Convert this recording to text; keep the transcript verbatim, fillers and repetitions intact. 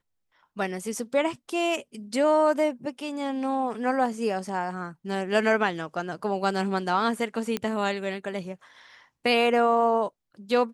Bueno, si supieras que yo de pequeña no, no lo hacía, o sea, ajá, no, lo normal, ¿no? Cuando, como cuando nos mandaban a hacer cositas o algo en el colegio. Pero yo